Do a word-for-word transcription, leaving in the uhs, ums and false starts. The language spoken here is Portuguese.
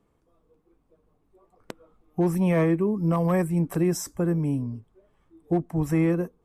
O dinheiro não é de interesse para mim. O poder